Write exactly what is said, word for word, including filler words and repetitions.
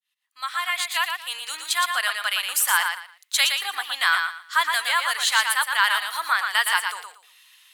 महाराष्ट्रात हिंदूंच्या परंपरेनुसार चैत्र महिना हा नव्या वर्षाचा प्रारंभ मानला जातो.